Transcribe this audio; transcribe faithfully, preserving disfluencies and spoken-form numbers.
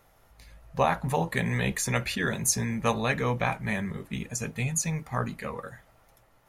Black Vulcan makes an appearance in the Lego Batman Movie as a dancing partygoer.